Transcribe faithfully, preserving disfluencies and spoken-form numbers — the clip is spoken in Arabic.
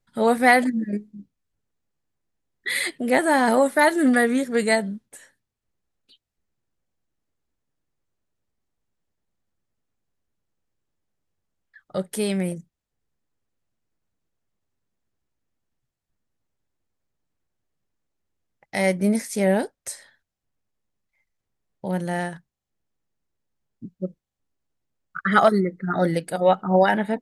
هو فعلا جدع، هو فعلا المريخ بجد. اوكي ماشي. آه، اديني اختيارات ولا؟ هقول لك هقول لك هو هو انا فاكره.